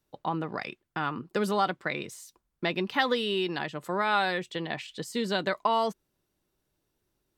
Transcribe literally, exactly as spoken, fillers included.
on the right. Um, there was a lot of praise. Megyn Kelly, Nigel Farage, Dinesh D'Souza, they're all